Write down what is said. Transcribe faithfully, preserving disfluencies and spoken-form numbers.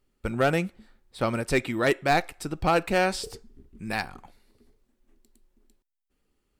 been running, so I'm going to take you right back to the podcast now.